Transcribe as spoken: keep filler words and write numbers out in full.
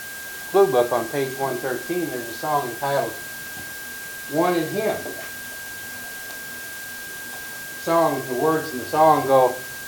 Blue Book on page one thirteen, there's a song entitled One in Him. Song, the words in the song go,